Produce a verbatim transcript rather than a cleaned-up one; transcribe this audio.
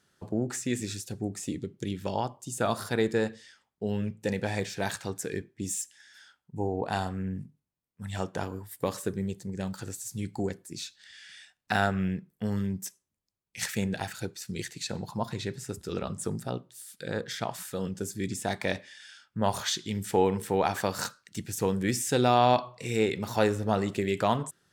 Tabu gewesen. Es war ein Tabu gewesen, über private Sachen zu reden. Und dann eben erst recht halt so etwas, wo, ähm, wo ich halt auch aufgewachsen bin mit dem Gedanken, dass das nicht gut ist. Ähm, und ich finde einfach etwas vom Wichtigsten, was man machen kann, ist eben so ein tolerantes Umfeld äh, schaffen. Und das würde ich sagen, machst du in Form von einfach die Person wissen lassen, hey, man kann das mal irgendwie ganz